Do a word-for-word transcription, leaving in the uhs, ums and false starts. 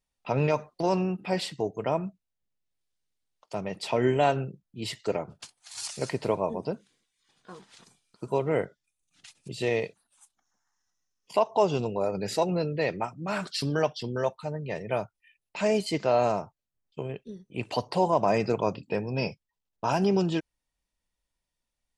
박력분 팔십오 그램, 그다음에 전란 이십 그램 이렇게 들어가거든. 응. 어. 그거를 이제 섞어주는 거야. 근데 섞는데 막, 막 주물럭 주물럭 하는 게 아니라 파이지가 좀 이 응. 버터가 많이 들어가기 때문에 많이 문질